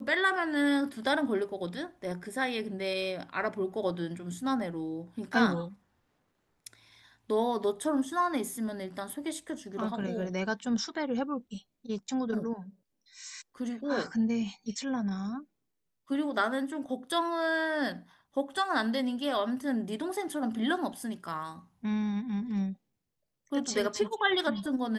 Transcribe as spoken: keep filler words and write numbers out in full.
빼려면은 두 달은 걸릴 거거든? 내가 그 사이에 근데 알아볼 거거든. 좀 순한 애로. 그러니까 아이고. 너, 너처럼 순한 애 있으면 일단 소개시켜 주기로 아, 그래, 그래. 하고. 내가 좀 수배를 해볼게. 이 어. 친구들로. 아, 그리고, 근데 있을라나? 그리고 나는 좀 걱정은, 걱정은 안 되는 게 아무튼 네 동생처럼 빌런 없으니까. 음, 음, 음. 그래도 그치, 내가 그치. 피부 관리 음. 같은 거는